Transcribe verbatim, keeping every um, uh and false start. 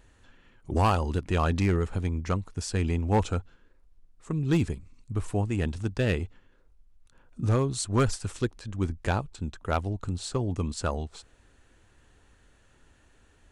wild at the idea of having drunk the saline water, from leaving before the end of the day. Those worst afflicted with gout and gravel consoled themselves.